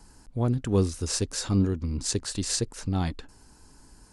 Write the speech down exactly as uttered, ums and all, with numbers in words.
When it was the six hundred and sixty-sixth night,